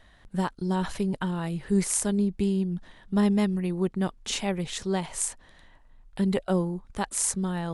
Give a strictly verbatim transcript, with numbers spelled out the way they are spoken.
That laughing eye, whose sunny beam my memory would not cherish less, and oh, that smile